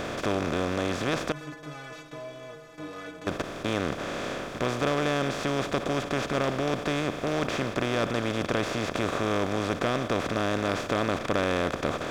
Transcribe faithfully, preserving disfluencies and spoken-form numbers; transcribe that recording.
известно. Ин. Поздравляем всего с такой успешной работой. Очень приятно видеть российских музыкантов на иностранных проектах.